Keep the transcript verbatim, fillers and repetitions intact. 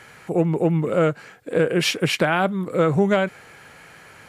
um, um äh, äh, sterben, äh, hungern.